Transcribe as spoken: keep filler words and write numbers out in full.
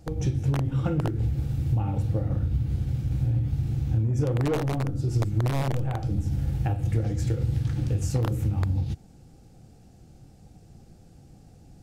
to three hundred miles per hour. Okay? And these are real numbers. This is really what happens at the drag strip. It's sort of phenomenal.